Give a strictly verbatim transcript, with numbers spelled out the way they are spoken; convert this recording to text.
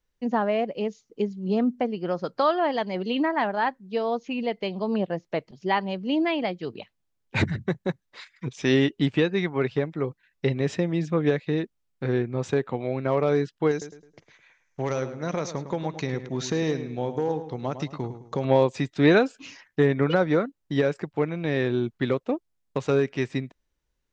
sin saber es, es bien peligroso. Todo lo de la neblina, la verdad, yo sí le tengo mis respetos. La neblina y la lluvia. Sí, y fíjate que, por ejemplo, en ese mismo viaje, eh, no sé, como una hora después, por alguna razón como que me puse en modo automático, como si estuvieras en un avión y ya ves que ponen el piloto, o sea, de que sin